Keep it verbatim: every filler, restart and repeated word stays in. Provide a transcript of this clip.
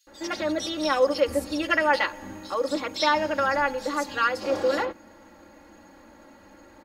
කැමති මේ අවුරුදු එකසීයකට වඩා අවුරුදු හැත්තෑවකට වඩා නිදහස් රාජ්‍ය තුල